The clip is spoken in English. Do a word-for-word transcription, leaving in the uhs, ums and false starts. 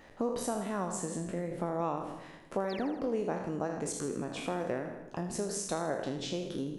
Hope some house isn't very far off, for I don't believe I can lug this brute much farther. I'm so starved and shaky.